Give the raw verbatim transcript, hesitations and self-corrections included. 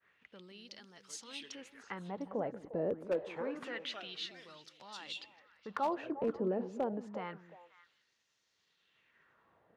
The lead and let scientists and medical experts research the issue worldwide. The goal should be to let us understand